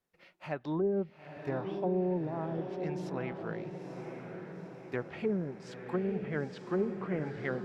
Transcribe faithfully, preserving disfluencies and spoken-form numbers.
had lived their whole lives in slavery. Their parents, grandparents, great-grandparents